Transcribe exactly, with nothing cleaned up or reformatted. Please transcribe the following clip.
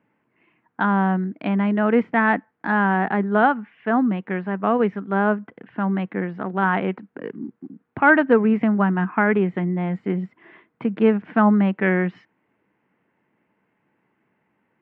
Um, and I noticed that uh, I love filmmakers. I've always loved filmmakers a lot. It's part of the reason why my heart is in this is to give filmmakers